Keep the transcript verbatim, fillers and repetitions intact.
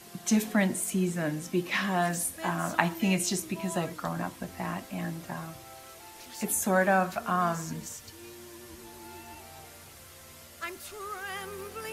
different seasons because uh, I think it's just because I've grown up with that, and uh, it's sort of um,